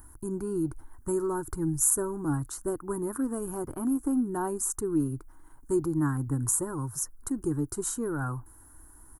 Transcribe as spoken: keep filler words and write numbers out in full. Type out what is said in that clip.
Indeed, they loved him so much that whenever they had anything nice to eat, they denied themselves to give it to Shiro.